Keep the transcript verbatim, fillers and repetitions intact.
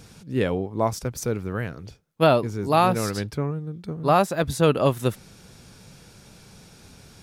Yeah, well, last episode of the round. Well, last... You know what I mean? Last episode of the...